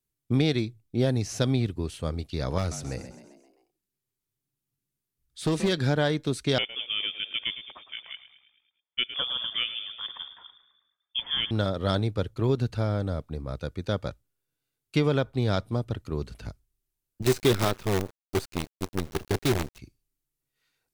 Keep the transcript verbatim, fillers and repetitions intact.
میری یعنی سمیر گوسوامی کی آواز میں۔ صوفیہ گھر آئی تو اس کے نہ رانی پر کرودھ تھا نہ اپنے ماتا پتا پر، کیول اپنی آتما پر کرودھ تھا، جس کے ہاتھوں اس کی اتنی درگتی ہوئی تھی۔